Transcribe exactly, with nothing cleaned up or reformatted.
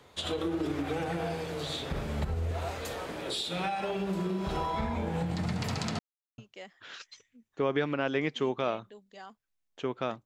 Stolen eyes, side of the door. ठीक है, तो अभी हम बना लेंगे चोखा। डूब गया चोखा।